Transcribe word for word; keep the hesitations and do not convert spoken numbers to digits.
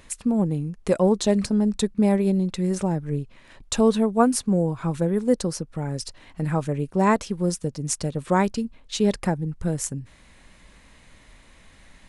Next morning, the old gentleman took Marian into his library, told her once more how very little surprised, and how very glad he was that instead of writing she had come in person.